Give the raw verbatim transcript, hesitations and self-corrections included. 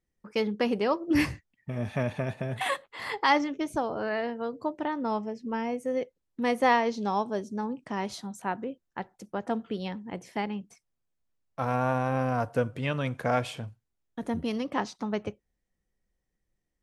porque a gente perdeu. A gente pensou, "É, vamos comprar novas, mas, eh, mas as novas não encaixam, sabe? A, tipo, a tampinha é diferente. Ah, a tampinha não encaixa. A tampinha não encaixa, então vai ter